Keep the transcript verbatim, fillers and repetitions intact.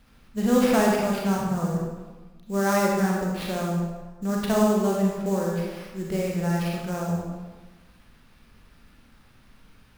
The hillsides must not know, where I have rambled so, nor tell the loving forest the day that I shall go.